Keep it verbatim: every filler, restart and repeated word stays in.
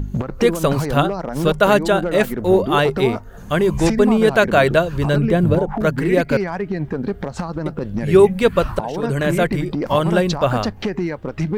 प्रत्येक संस्था स्वतःच्या एफ ओ आय ए आणि गोपनीयता कायदा विनंत्यांवर प्रक्रिया करते. योग्य पत्ता शोधण्यासाठी ऑनलाईन पहा.